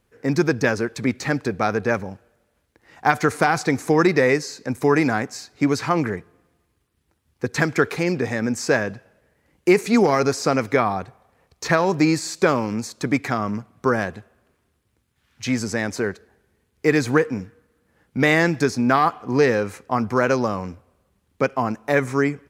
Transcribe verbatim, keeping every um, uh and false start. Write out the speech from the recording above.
into the desert to be tempted by the devil. After fasting forty days and forty nights, he was hungry. The tempter came to him and said, "If you are the Son of God, tell these stones to become bread." Jesus answered, "It is written, man does not live on bread alone, but on every